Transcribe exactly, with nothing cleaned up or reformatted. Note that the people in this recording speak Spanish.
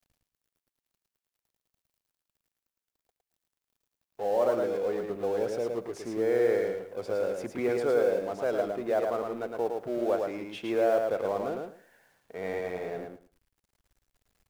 Órale, oye, pues lo voy a hacer porque sí, eh, o sea, sí pienso de más adelante ya armar una copu así chida, perrona. Eh,